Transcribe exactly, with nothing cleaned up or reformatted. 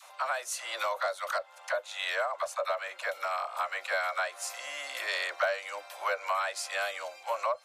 en Haïti, dans l'occasion quatre juillet, l'ambassade américaine, américaine en Haïti, et ben, un gouvernement haïtien, une bonne note.